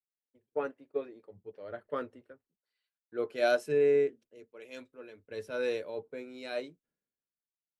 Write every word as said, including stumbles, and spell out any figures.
cuánticos y computadoras cuánticas. Lo que hace, eh, por ejemplo, la empresa de OpenAI